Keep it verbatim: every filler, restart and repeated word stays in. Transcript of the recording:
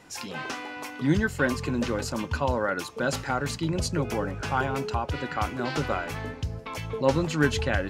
skiing. You and your friends can enjoy some of Colorado's best powder skiing and snowboarding high on top of the Continental Divide. Loveland's Ridge Cat is